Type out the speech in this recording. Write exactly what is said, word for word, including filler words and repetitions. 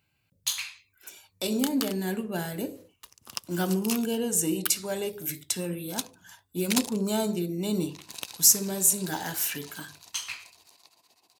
Ennyanja Nalubaale nga mu Lungereza eyitibwa Lake Victoria y'emu ku nnyanja ennene ku Ssemazinga Africa.